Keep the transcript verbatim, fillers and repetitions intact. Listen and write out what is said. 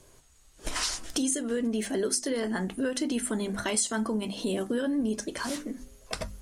Diese würden die Verluste der Landwirte, die von den Preisschwankungen herrühren, niedrig halten.